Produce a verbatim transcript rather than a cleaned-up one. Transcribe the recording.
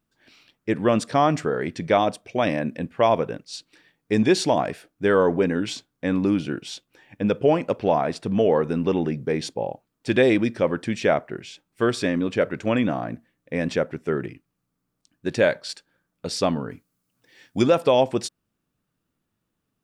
It runs contrary to God's plan and providence. In this life, there are winners and losers, and the point applies to more than Little League Baseball. Today, we cover two chapters, First Samuel chapter twenty-nine and chapter thirty. The text, a summary. We left off with